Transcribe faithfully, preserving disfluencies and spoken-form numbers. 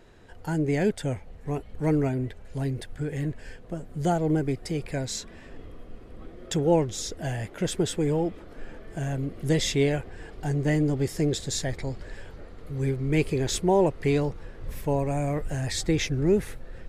and the outer run, run round line to put in, but that'll maybe take us towards uh, Christmas, we hope, um, this year, and then there'll be things to settle. We're making a small appeal for our uh, station roof